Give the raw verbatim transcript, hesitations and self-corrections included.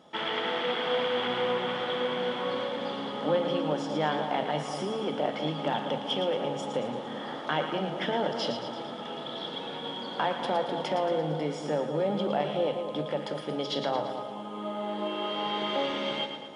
When he was young, and I see that he got the killer instinct, I encourage him. I try to tell him this, uh, when you are ahead, you got to finish it off.